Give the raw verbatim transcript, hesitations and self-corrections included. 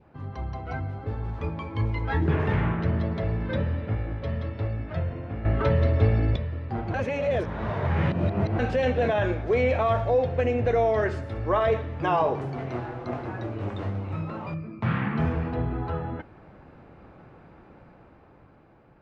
Ladies and gentlemen, we are opening the doors right now.